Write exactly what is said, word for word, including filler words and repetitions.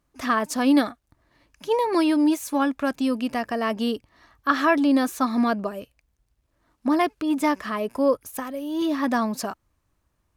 थाहा छैन किन म यो मिस वर्ल्ड प्रतियोगिताका लागि आहार लिन सहमत भएँ। मलाई पिज्जा खाएको साह्रै याद आउँछ।